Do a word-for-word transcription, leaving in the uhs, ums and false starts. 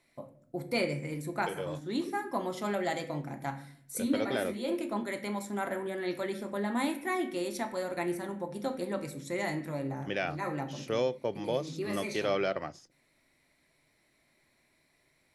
Ustedes, en su casa, con Pero, su hija, como yo lo hablaré con Cata. Sí, me pero parece claro, bien que concretemos una reunión en el colegio con la maestra y que ella pueda organizar un poquito qué es lo que sucede adentro de la, del mira, aula, porque yo con en vos definitiva es no quiero eso. hablar más.